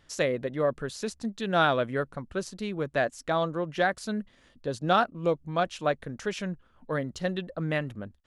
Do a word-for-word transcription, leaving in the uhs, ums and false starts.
say that your persistent denial of your complicity with that scoundrel Jackson does not look much like contrition or intended amendment.